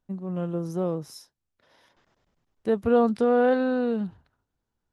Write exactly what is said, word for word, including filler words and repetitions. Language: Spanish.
Ninguno de los dos. De pronto el...